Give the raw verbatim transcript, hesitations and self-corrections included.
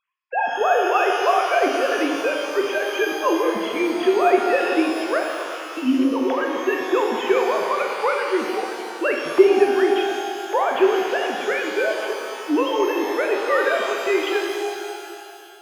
That's why LifeLock Identity Theft Protection alerts you to identity threats, even the ones that don't show up on a credit report, like data breaches, fraudulent bank transactions, loan and credit card applications.